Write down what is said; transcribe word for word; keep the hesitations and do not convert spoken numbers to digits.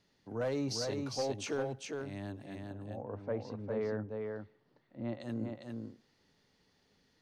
race, race and culture, and, culture and, and, and, and what we're facing, facing there. there. And, and, and